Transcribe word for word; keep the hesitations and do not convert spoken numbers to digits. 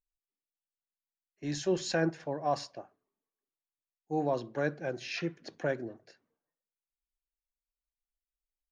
He so sent for Asta, who was bred and shipped pregnant.